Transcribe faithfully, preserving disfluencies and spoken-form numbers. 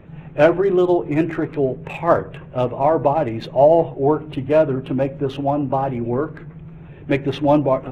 Every little integral part of our bodies all work together to make this one body work, make this one bo-